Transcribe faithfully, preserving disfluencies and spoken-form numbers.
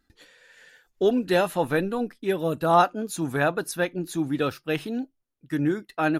Um der Verwendung ihrer Daten zu Werbezwecken zu widersprechen, genügt eine